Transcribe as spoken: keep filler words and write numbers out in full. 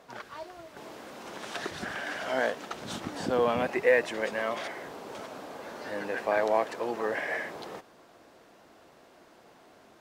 Alright, so I'm at the edge right now, and if I walked over